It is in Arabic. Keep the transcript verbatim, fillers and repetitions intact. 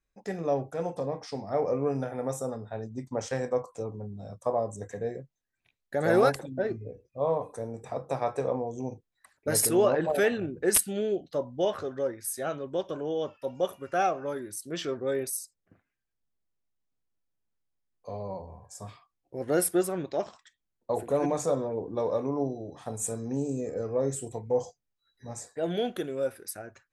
ممكن لو كانوا تناقشوا معاه وقالوا له ان احنا مثلا هنديك مشاهد اكتر من طلعت زكريا، كان كان هيوافق، ممكن. ايوه. اه كانت حتى هتبقى موزون. بس لكن ان هو هم. الفيلم اسمه طباخ الريس، يعني البطل هو الطباخ بتاع الريس مش الريس. اه صح. والريس بيظهر متأخر في او كانوا الفيلم. مثلا لو, لو قالوا له هنسميه الريس وطباخه مثلا. كان ممكن يوافق ساعتها.